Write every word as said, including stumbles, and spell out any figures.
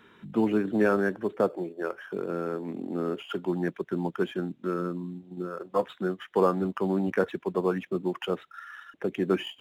dużych zmian jak w ostatnich dniach, szczególnie po tym okresie nocnym w porannym komunikacie podawaliśmy wówczas takie dość